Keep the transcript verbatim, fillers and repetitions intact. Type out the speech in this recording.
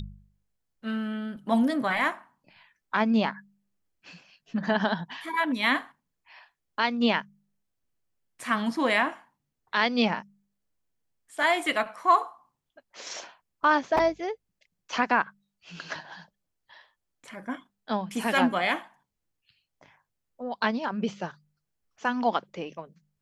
음, 먹는 거야? 아니야. 사람이야? 아니야. 장소야? 아니야. 사이즈가 커? 아, 사이즈? 작아. 작아? 어, 비싼 작아. 거야? 어, 아니, 안 비싸. 싼 거 같아, 이건.